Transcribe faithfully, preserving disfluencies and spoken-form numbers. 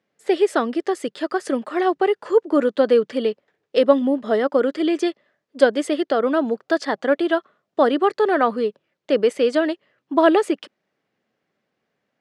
ସେହି ସଙ୍ଗୀତ ଶିକ୍ଷକ ଶୃଙ୍ଖଳା ଉପରେ ଖୁବ୍ ଗୁରୁତ୍ୱ ଦେଉଥିଲେ, ଏବଂ ମୁଁ ଭୟ କରୁଥିଲି ଯେ ଯଦି ସେହି ତରୁଣ ମୁକ୍ତ ଛାତ୍ରଟିର ପରିବର୍ତ୍ତନ ନହୁଏ, ତେବେ ସେ ଜଣେ ଭଲ ଶିକ୍ଷକ